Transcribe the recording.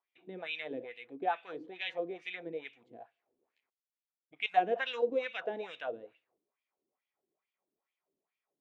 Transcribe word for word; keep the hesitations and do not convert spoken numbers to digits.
कितने महीने लगे थे, क्योंकि आपको हिस्ट्री का शौक है इसलिए मैंने ये पूछा, क्योंकि ज्यादातर लोगों को ये पता नहीं होता भाई।